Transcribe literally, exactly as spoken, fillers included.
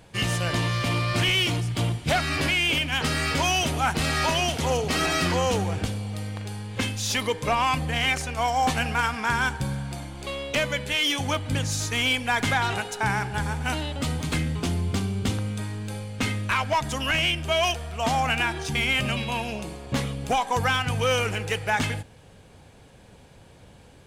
He said, please help me now. Oh, oh, oh, oh. Sugar plum dancing all in my mind. Every day you whip me seemed like Valentine now. I walk the rainbow, Lord, and I chain the moon. Walk around the world and get back before.